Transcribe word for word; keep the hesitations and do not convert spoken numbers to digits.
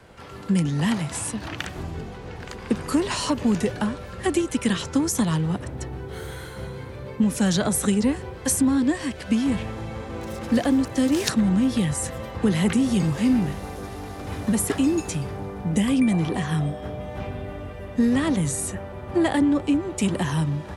من لاليس. بكل حب ودقة هديتك رح توصل على الوقت. مفاجأة صغيرة بس معناها كبير، لأنه التاريخ مميز والهدية مهمة، بس إنتي دايماً الأهم. لاليس، لأنه إنتي الأهم.